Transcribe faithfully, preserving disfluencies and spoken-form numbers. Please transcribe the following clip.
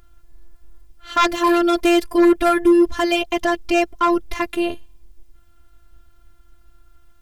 সাধাৰণতে কোৰ্টৰ দুফালে এটা টেপ আউট থাকে।